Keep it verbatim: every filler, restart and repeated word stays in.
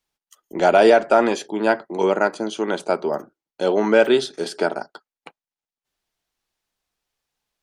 Garai hartan eskuinak gobernatzen zuen estatuan, egun berriz ezkerrak.